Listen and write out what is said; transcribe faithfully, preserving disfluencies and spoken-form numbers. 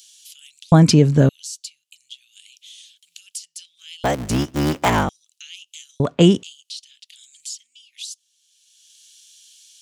find plenty of those to enjoy. Go to Delilah, D E L I L A H